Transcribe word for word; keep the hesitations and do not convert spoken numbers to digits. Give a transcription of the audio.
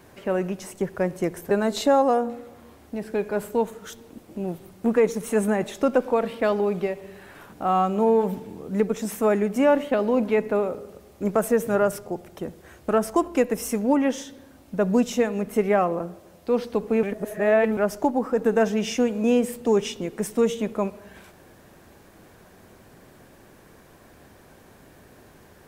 Археологических контекстов. Для начала несколько слов. Ну, вы, конечно, все знаете, что такое археология, но для большинства людей археология – это непосредственно раскопки. Но раскопки – это всего лишь добыча материала. То, что появляется в раскопах, это даже еще не источник. Источником